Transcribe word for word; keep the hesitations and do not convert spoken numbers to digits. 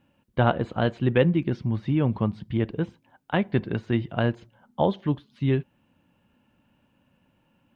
Da es als lebendiges Museum konzipiert ist, eignet es sich als Ausflugsziel.